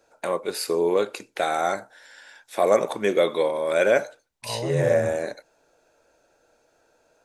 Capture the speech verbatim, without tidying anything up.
É uma pessoa que tá falando comigo agora, que Olha, é